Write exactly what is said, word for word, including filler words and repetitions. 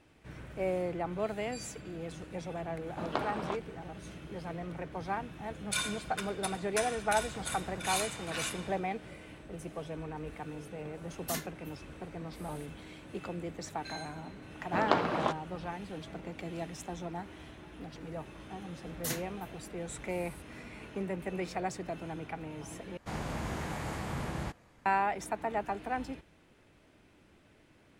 Eh, Llambordes i és, és obert al, al trànsit, llavors les anem reposant. Eh? No, no està, la majoria de les vegades no estan trencades, sinó que simplement els hi posem una mica més de, de suport perquè no, perquè no es moguin. I com dit, es fa cada, cada any, cada dos anys, doncs, perquè quedi aquesta zona doncs, millor. Eh? Com sempre diem, la qüestió és que intentem deixar la ciutat una mica més. Eh, està tallat al trànsit.